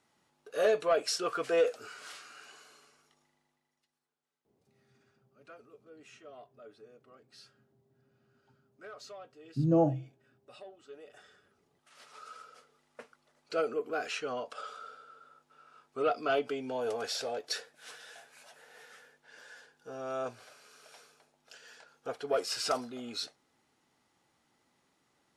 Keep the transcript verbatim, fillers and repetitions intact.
Air brakes look a bit, they don't look very sharp, those air brakes. The outside disc, no. the, the holes in it don't look that sharp, but that may be my eyesight. Um, I'll have to wait till somebody's